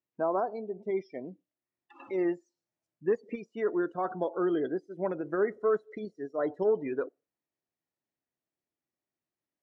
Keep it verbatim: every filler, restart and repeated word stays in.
Now that indentation is this piece here we were talking about earlier. This is one of the very first pieces I told you that